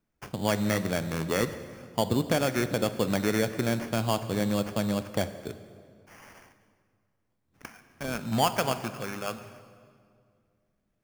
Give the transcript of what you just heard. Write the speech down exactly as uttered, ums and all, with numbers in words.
Vagy negyvennégy egy. Ha brutál a géped, akkor megéri a kilencvenhat, vagy a nyolcvannyolc kettő. Matematikailag